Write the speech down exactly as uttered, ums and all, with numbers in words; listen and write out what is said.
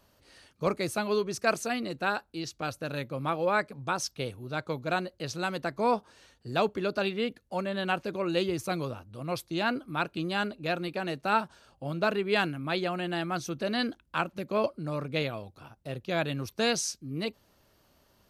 Gorka izango du Bizkartzain eta Izpasterreko magoak Baske udako Gran Slametako lau pilotaririk onenen arteko lehia izango da. Donostian, Markinan, Gernikan eta Hondarribian maila onena eman zutenen arteko norgehiagoka. Erkiagaren ustez, nek